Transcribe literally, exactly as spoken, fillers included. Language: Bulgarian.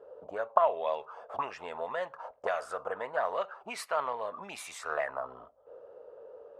Дия Пауъл в нужния момент тя забременяла и станала мисис Ленън.